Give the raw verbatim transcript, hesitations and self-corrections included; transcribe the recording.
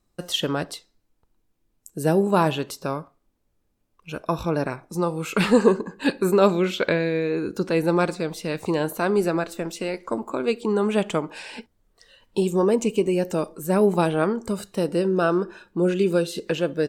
zatrzymać, zauważyć to, że o cholera, znowuż, znowuż yy, tutaj zamartwiam się finansami, zamartwiam się jakąkolwiek inną rzeczą. I w momencie, kiedy ja to zauważam, to wtedy mam możliwość, żeby